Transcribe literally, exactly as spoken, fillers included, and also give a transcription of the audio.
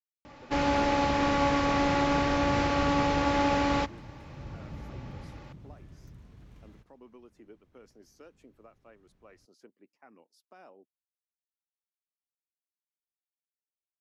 And the probability that the person is searching for that famous place and simply cannot spell